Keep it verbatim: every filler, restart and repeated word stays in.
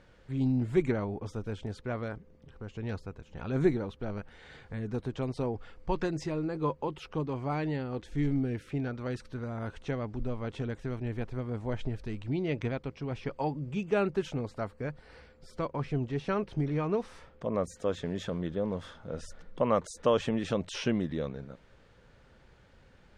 Wien wygrał ostatecznie sprawę, chyba jeszcze nie ostatecznie, ale wygrał sprawę dotyczącą potencjalnego odszkodowania od firmy Finadvice, która chciała budować elektrownie wiatrowe właśnie w tej gminie. Gra toczyła się o gigantyczną stawkę, sto osiemdziesiąt milionów? Ponad sto osiemdziesiąt milionów, ponad sto osiemdziesiąt trzy miliony. No.